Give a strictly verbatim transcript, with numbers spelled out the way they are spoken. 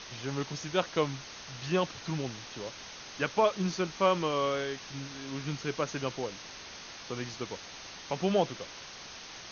je me considère comme bien pour tout le monde, tu vois. Y a pas une seule femme euh, qui, où je ne serais pas assez bien pour elle. Ça n'existe pas. Enfin pour moi en tout cas.